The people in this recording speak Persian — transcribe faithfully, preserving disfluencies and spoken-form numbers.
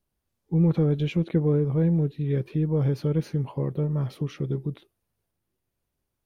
او متوجه شد که واحدهای مدیریتی با حصار سیم خاردار محصور شده بود.